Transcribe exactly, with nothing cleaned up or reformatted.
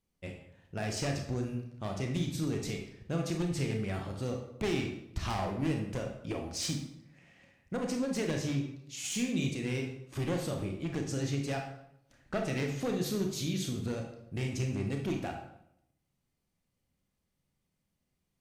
来写一本哦，这励志的册。那么这本册的名叫做《被讨厌的勇气》。那么这本册就是虚拟一个 philosophy， 一个哲学家，跟一个愤世嫉俗的年轻人的对谈。